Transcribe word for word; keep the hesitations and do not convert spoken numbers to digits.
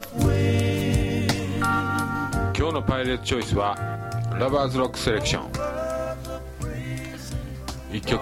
今日のパイレーツチョイスはラバーズロックセレクション。一曲